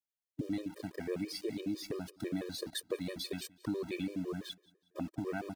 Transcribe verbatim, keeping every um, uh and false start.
mentre que Galícia inicia les primeres experiències plurilingües amb programa